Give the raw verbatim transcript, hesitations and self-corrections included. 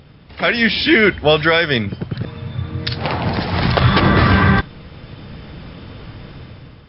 How do you shoot while driving?